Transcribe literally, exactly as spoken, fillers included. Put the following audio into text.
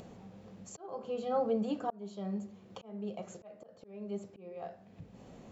so occasional windy conditions can be expected during this period